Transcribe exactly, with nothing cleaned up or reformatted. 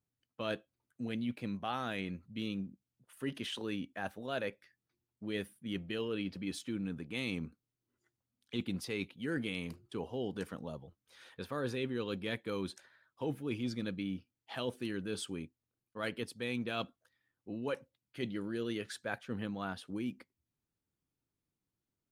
But when you combine being freakishly athletic with the ability to be a student of the game, it can take your game to a whole different level. As far as Xavier Legette goes, hopefully he's going to be healthier this week, right? Gets banged up. What could you really expect from him last week?